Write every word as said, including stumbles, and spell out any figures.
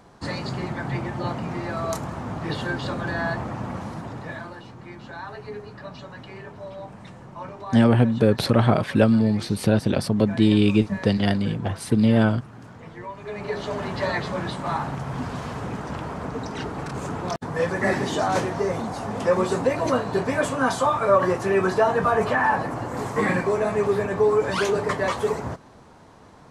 Saints game, if they get lucky, they, uh, they serve some of that. The L S U game. So alligator meat comes from a gator farm. أنا بحب بصراحة أفلام ومسلسلات العصابات دي جدا، يعني بحس إن هي Maybe they decided they. There was a bigger one. The biggest one I saw earlier today was down there by the cabin. We're gonna go down there. We're gonna go and go look at that too.